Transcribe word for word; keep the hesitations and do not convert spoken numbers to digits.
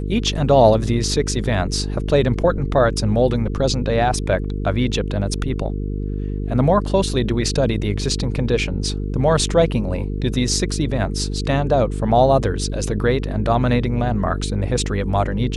Each and all of these six events have played important parts in molding the present-day aspect of Egypt and its people. And the more closely do we study the existing conditions, the more strikingly do these six events stand out from all others as the great and dominating landmarks in the history of modern Egypt.